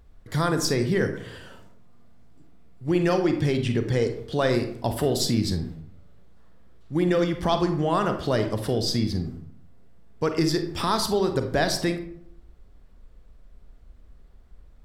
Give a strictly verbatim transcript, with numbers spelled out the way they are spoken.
Condensate here. We know we paid you to pay, play a full season. We know you probably want to play a full season. But is it possible that the best thing